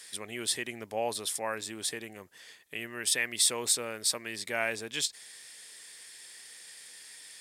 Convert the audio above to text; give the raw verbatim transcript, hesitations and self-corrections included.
when he was hitting the balls as far as he was hitting them. And you remember Sammy Sosa and some of these guys. I just